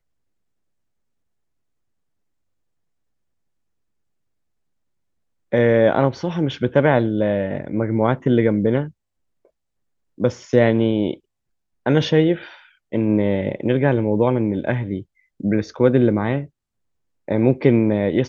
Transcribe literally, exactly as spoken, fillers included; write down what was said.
آه، انا بصراحه مش متابع المجموعات اللي جنبنا، بس يعني انا شايف ان نرجع لموضوعنا ان الاهلي بالسكواد اللي معاه آه، ممكن آه،